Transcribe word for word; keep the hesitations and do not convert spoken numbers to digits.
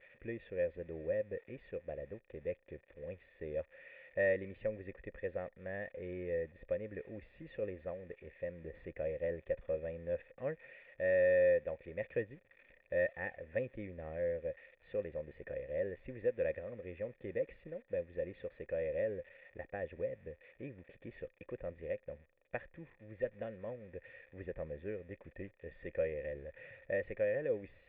Play sur R Z O Web et sur balado québec point c a. Euh, L'émission que vous écoutez présentement est euh, disponible aussi sur les ondes F M de C K R L quatre-vingt-neuf point un, euh, donc les mercredis euh, à vingt et une heures sur les ondes de C K R L. Si vous êtes de la grande région de Québec, sinon, ben, vous allez sur C K R L, la page web, et vous cliquez sur Écoute en direct. Donc, partout où vous êtes dans le monde, vous êtes en mesure d'écouter C K R L. Euh, C K R L a aussi